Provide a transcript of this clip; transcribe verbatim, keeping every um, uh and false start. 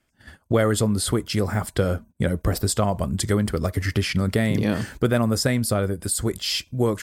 Whereas on the Switch, you'll have to, you know, press the start button to go into it like a traditional game. Yeah. But then on the same side of it, the Switch works